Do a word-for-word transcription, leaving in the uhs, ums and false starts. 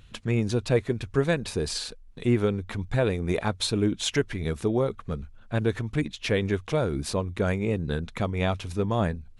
means are taken to prevent this, even compelling the absolute stripping of the workmen and a complete change of clothes on going in and coming out of the mine.